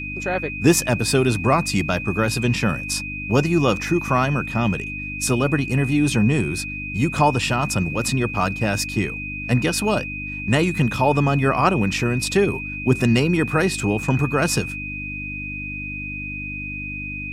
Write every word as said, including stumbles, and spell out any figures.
Traffic. This episode is brought to you by Progressive Insurance. Whether you love true crime or comedy, celebrity interviews or news, you call the shots on what's in your podcast queue. And guess what? Now you can call them on your auto insurance too with the Name Your Price tool from Progressive.